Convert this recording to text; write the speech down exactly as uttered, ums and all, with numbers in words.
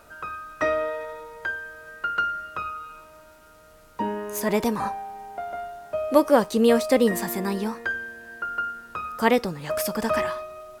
それでも僕は君を一人にさせないよ。彼との約束だから。